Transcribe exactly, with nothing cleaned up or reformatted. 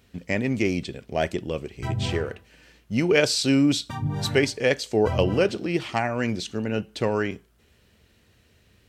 and engage in it. Like it, love it, hate it, share it. U S sues SpaceX for allegedly hiring discriminatory